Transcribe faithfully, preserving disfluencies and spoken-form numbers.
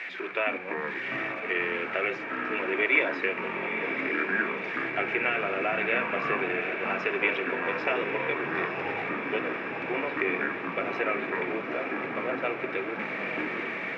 disfrutar, ¿no? Eh, tal vez uno debería hacerlo, ¿no? Porque al final, a la larga, va a ser, va a ser bien recompensado. ¿Por qué? Porque, bueno, uno que va a hacer algo que te gusta, cuando haces algo que te gusta,